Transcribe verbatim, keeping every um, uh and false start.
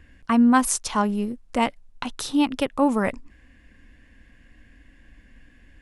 I must tell you that I can't get over it.